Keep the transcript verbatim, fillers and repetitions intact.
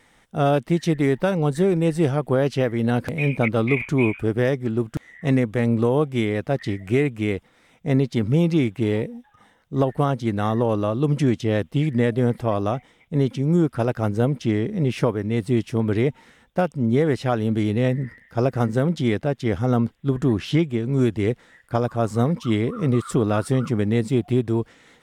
Uh, teacher data, Gonzo Nezi Hakwa Chabina, and the loop to Pebeg, loop to any Bangalore, Tachi Gerge, any Chimidi, Loquanji Nalola, Lumjuja, Dig Nedian Tola, any Jungu Kalakanzamchi, any shop in Nezi Chumri, that never Charlie be in Kalakanzamji, Tachi Halam Lutu Shigi, Ngude, Kalakazamji, any Sula Senju Nezi Tidu.